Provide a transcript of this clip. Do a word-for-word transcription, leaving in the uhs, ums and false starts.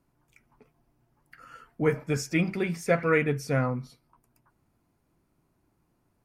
With distinctly separated sounds.